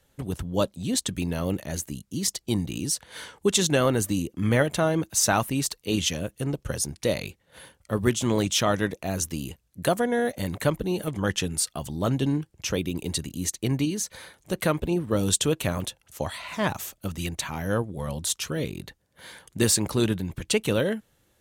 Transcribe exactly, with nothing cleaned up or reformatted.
with what used to be known as the East Indies, which is known as the Maritime Southeast Asia in the present day, originally chartered as the Governor and Company of Merchants of London trading into the East Indies. The company rose to account for half of the entire world's trade. This included in particular